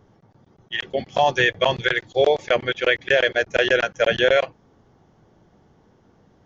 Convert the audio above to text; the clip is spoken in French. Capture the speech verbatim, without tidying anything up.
Il comprend des bandes velcro, fermetures éclair et matériel intérieur.